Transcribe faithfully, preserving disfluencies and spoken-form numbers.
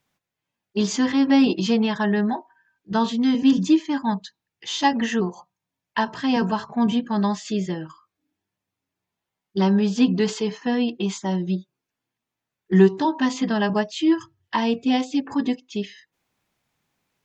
Il se réveille généralement dans une ville différente chaque jour, après avoir conduit pendant six heures. La musique de ses feuilles est sa vie. Le temps passé dans la voiture a été assez productif.